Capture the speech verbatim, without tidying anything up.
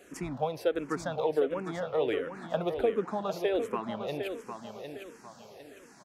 eighteen point seven percent over one year earlier, and with Coca-Cola sales volume in